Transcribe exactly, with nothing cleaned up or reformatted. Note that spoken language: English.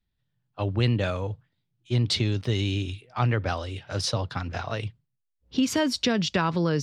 a window into the underbelly of Silicon Valley. He says Judge Davalah's